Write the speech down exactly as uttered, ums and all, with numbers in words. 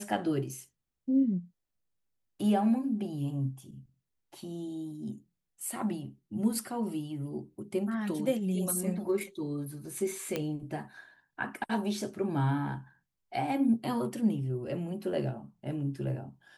pescadores. Hum. E é um ambiente que, sabe, música ao vivo o tempo Ah, que todo, o clima é delícia. muito gostoso, você senta, a, a vista para o mar, é, é outro nível, é muito legal, é muito legal.